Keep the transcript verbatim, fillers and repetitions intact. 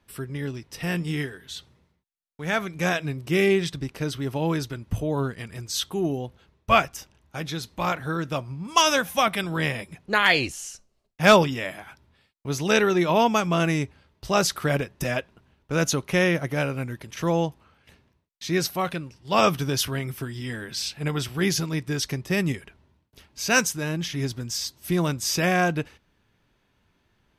for nearly ten years. We haven't gotten engaged because we have always been poor and in school, but I just bought her the motherfucking ring. Nice. Hell yeah. It was literally all my money plus credit debt, but that's okay. I got it under control. She has fucking loved this ring for years, and it was recently discontinued. Since then, she has been feeling sad